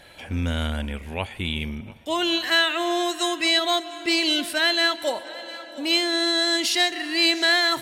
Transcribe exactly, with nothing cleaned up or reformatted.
الرحمن الرحيم قل أعوذ برب الفلق من شر ما